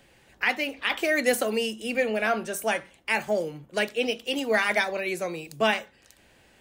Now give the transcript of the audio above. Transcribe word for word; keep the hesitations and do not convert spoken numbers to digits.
I think I carry this on me even when I'm just like at home, like any, anywhere I got one of these on me. But